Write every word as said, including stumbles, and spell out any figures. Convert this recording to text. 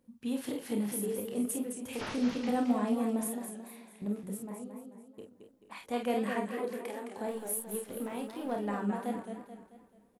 بيفرق في نفسيتك. انت بتحكي انت كلام معين مثلا لما بتسمعيه محتاجه ان حد يقول لك كلام كويس بيفرق معاكي، ولا عامه